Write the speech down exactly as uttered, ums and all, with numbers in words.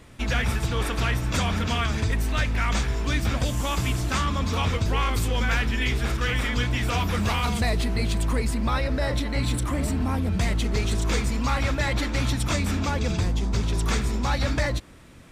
There's no suffice to talk to mine. It's like I'm blazing the whole crop each time I'm caught with rhymes. So imagination's crazy with these awkward rhymes. Imagination's crazy, my imagination's crazy, my imagination's crazy, my imagination's crazy, my imagination's crazy, my imagination.